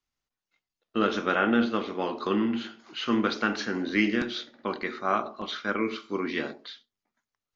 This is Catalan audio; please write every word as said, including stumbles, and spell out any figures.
Les baranes dels balcons són bastant senzilles pel que fa als ferros forjats.